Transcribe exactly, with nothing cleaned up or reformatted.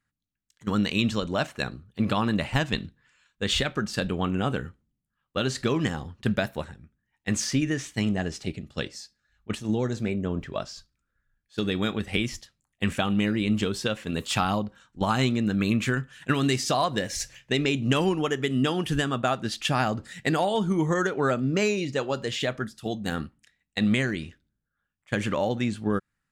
And when the angel had left them and gone into heaven, the shepherds said to one another, "Let us go now to Bethlehem and see this thing that has taken place, which the Lord has made known to us." So they went with haste and found Mary and Joseph and the child lying in the manger. And when they saw this, they made known what had been known to them about this child. And all who heard it were amazed at what the shepherds told them. And Mary treasured all these words